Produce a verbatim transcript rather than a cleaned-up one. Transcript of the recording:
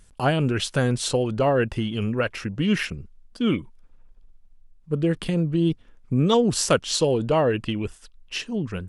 I understand solidarity and retribution, too. But there can be no such solidarity with children.